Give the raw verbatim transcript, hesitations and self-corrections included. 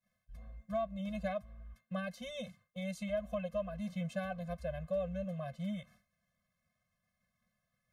รอบนี้นะครับมาที่ เอ ซี เอฟ คนเลยก็มาที่ทีมชาตินะครับจากนั้นก็เลื่อนลงมาที่